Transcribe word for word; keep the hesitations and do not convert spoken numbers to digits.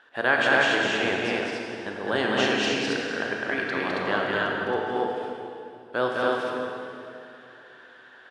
had actually shaken hands, and the lamb shook Caesar and agreed to lie down down. Whoa, whoa. Well, well,